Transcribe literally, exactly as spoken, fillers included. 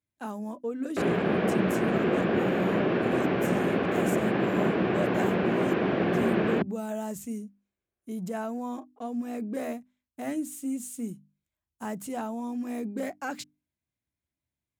Àwọn olóṣèlú ti ti ọwọ́ bọ̀ ọ́, wọ́n ti ẹsẹ̀ bọ̀ ọ́, kódà wọ́n ki gbogbo ara sí i. Ìjà àwọn ọmọ ẹgbẹ́ N C C àti àwọn ọmọ ẹgbẹ́ Action